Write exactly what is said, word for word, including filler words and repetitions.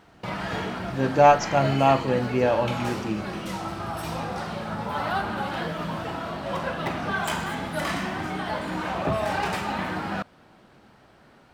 The gods can laugh when we are on duty.